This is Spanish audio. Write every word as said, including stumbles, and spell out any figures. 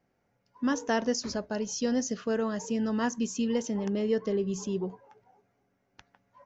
Más tarde sus apariciones se fueron haciendo más visibles en el medio televisivo.